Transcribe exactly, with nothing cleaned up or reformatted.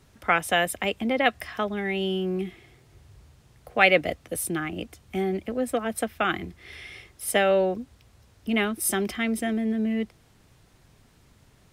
process, I ended up coloring quite a bit this night, and it was lots of fun. So, you know, sometimes I'm in the mood